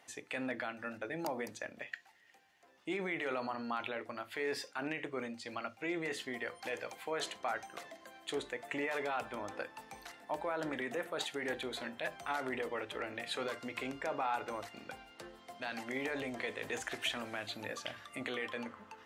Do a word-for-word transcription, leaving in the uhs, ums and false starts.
కింద గంట ఉంటుంది, మోగించండి. ఈ వీడియోలో మనం మాట్లాడుకున్న ఫేజెస్ అన్నిటి గురించి మన ప్రీవియస్ వీడియో లేదా ఫస్ట్ పార్ట్లో చూస్తే క్లియర్గా అర్థమవుతుంది. ఒకవేళ మీరు ఇదే ఫస్ట్ వీడియో చూసుంటే ఆ వీడియో కూడా చూడండి, సో దట్ మీకు ఇంకా బాగా అర్థమవుతుంది. దాని వీడియో లింక్ అయితే డిస్క్రిప్షన్లో మెన్షన్ చేశాను. ఇంకా లేట్ ఎందుకు,